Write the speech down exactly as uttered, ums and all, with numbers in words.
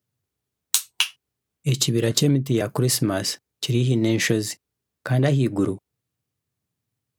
Ekibira ky'emiti ya kurisimasi kiri haihi n'enshozi kandi ahaiguru